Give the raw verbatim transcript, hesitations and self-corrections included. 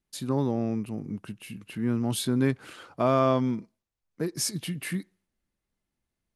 accident dont- dont- que tu, tu viens de mentionner. Euh, mais si tu, tu